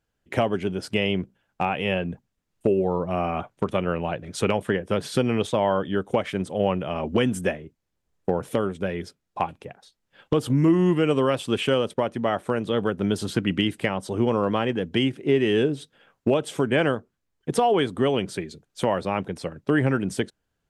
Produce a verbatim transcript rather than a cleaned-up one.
coverage of this game uh, in for uh, for Thunder and Lightning. So don't forget to send us our your questions on uh, Wednesday for Thursday's podcast. Let's move into the rest of the show. That's brought to you by our friends over at the Mississippi Beef Council, who want to remind you that beef, it is what's for dinner. It's always grilling season, as far as I'm concerned. three hundred sixty